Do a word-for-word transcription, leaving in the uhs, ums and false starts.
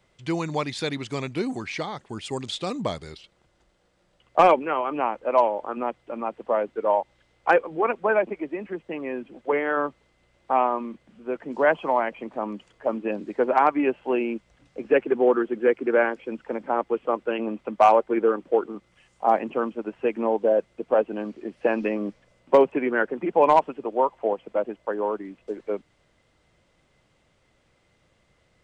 doing what he said he was going to do. We're shocked. We're sort of stunned by this. Oh, no, I'm not at all. I'm not I'm not surprised at all. I, what, what I think is interesting is where um, the congressional action comes comes in, because obviously executive orders, executive actions can accomplish something, and symbolically they're important uh, in terms of the signal that the president is sending both to the American people and also to the workforce about his priorities. The, the